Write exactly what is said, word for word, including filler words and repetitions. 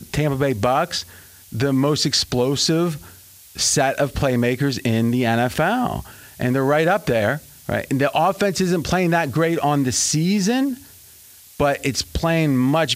Tampa Bay Bucks the most explosive set of playmakers in the N F L. And they're right up there, right? And the offense isn't playing that great on the season, but it's playing much